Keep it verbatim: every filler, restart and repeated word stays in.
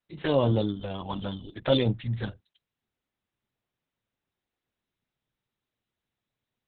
بيتزا ولا ال ولا الإيطاليان بيتزا؟